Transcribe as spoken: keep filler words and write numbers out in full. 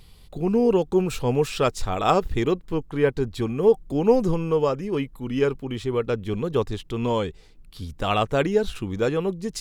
কোনওরকম সমস্যা ছাড়া ফেরত প্রক্রিয়াটার জন্য কোনও ধন্যবাদই ওই কুরিয়ার পরিষেবাটার জন্য যথেষ্ট নয়। কী তাড়াতাড়ি আর সুবিধাজনক যে